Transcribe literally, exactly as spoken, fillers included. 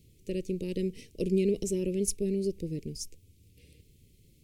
teda tím pádem odměnu a zároveň spojenou zodpovědnost.